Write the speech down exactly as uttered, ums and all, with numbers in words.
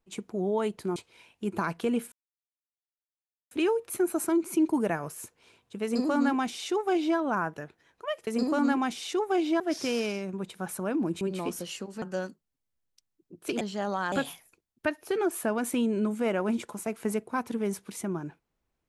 tipo oito, nove, e tá aquele frio de sensação de cinco graus. De vez em quando é Uhum, uma chuva gelada. Como é que de vez em quando é uhum. uma chuva gelada vai ter motivação? É muito, muito Nossa, difícil. chuva da- Sim, gelada. pra, É. pra ter noção, assim, no verão a gente consegue fazer quatro vezes por semana.